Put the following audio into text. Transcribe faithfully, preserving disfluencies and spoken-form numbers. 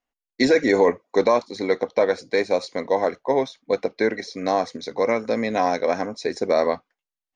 Isegi juhul, kui taotluse lükkab tagasi teise astme kohalik kohus, võtab Türgisse naasmise korraldamine aega vähemalt seitse päeva.